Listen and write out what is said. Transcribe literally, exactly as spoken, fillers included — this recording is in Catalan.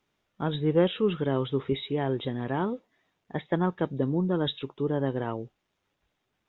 Els diversos graus d'oficial general estan al capdamunt de l'estructura de grau.